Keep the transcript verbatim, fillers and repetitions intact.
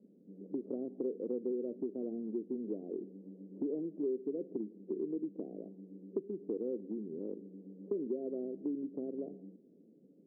Su quattro rodeva su falanghe sin guai, su anche era triste e meditava, e su sorò Junior, sembrava di imitarla.